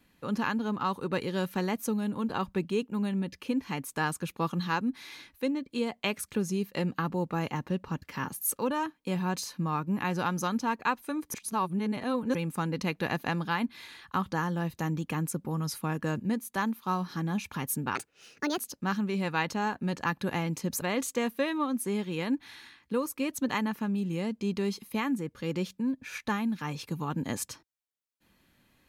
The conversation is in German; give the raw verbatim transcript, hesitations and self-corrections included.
unter anderem auch über ihre Verletzungen und auch Begegnungen mit Kindheitsstars gesprochen haben, findet ihr exklusiv im Abo bei Apple Podcasts. Oder ihr hört morgen, also am Sonntag ab fünfzehn Uhr auf den Stream von Detektor F M rein. Auch da läuft dann die ganze Bonusfolge mit Stuntfrau Hannah Spreizenbart. Und jetzt machen wir hier weiter mit aktuellen Tipps Welt der Filme und Serien. Los geht's mit einer Familie, die durch Fernsehpredigten steinreich geworden ist.